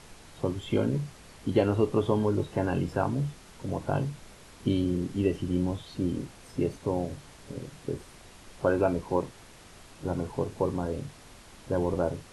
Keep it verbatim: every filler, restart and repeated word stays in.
soluciones y ya nosotros somos los que analizamos como tal y, y decidimos si, si esto, eh, pues, cuál es la mejor, la mejor forma de, de abordar